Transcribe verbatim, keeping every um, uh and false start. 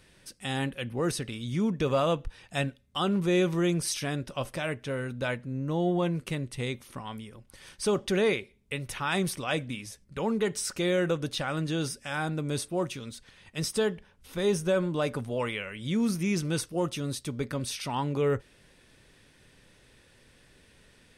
and adversity, you develop an unwavering strength of character that no one can take from you. So today, in times like these, don't get scared of the challenges and the misfortunes. Instead, face them like a warrior. Use these misfortunes to become stronger